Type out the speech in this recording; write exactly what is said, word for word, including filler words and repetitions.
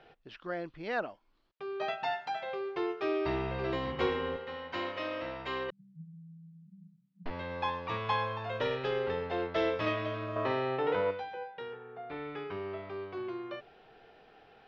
is grand piano.